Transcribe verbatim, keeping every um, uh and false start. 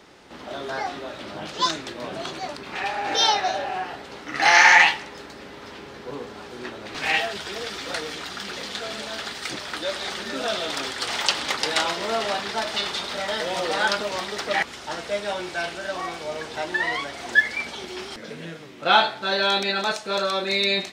प्रार्थयामि नमस्करोमि।